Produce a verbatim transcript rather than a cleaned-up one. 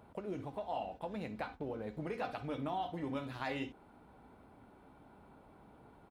คนอื่นเขาก็ออกเขาไม่เห็นกักตัวเลยกูไม่ได้กลับจากเมืองนอกกูอยู่เมืองไทย